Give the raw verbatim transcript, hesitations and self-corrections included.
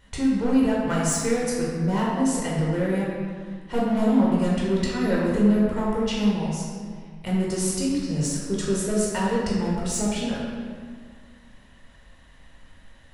too buoyed up by spirits with madness and delirium, had now begun to retire within their proper channels, and the distinctness which was thus added to my perception